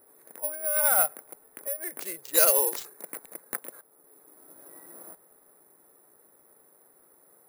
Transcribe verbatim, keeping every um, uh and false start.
Oh yeah, energy gels.